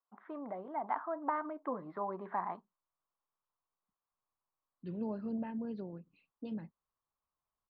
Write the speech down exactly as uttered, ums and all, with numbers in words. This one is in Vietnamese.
Phim đấy là đã hơn ba mươi tuổi rồi thì phải. Đúng rồi, hơn ba mươi rồi. Nhưng mà